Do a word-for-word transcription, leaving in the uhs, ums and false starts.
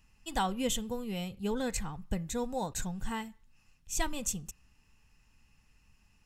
樱岛月神公园游乐场本周末重开，下面请听。